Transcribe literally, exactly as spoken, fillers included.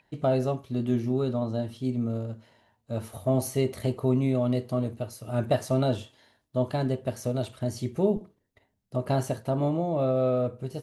Par exemple, de jouer dans un film euh, euh, français très connu en étant le perso- un personnage, donc un des personnages principaux. Donc à un certain moment, euh, peut-être